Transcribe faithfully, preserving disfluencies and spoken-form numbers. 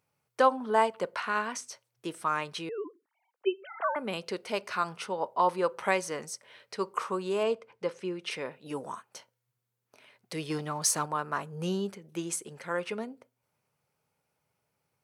Don't let the past define you. Determine to take control of your present to create the future you want. Do you know someone might need this encouragement?